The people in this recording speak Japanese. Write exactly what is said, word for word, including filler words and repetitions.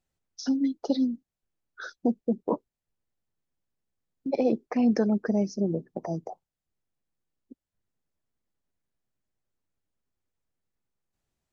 そんな言ってるの？え、一回どのくらいするんですか、大体。